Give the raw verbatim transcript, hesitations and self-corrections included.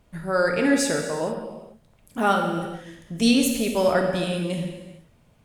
her inner circle, um, these people are being